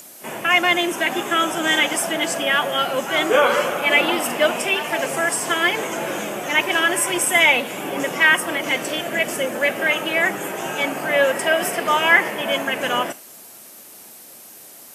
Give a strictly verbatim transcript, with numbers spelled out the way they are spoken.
Hi, my name's Becky Conzelman. I just finished the Outlaw Open, and I used goat tape for the first time. And I can honestly say, in the past when I've had tape rips, they've ripped right here, and through toes to bar, they didn't rip at all.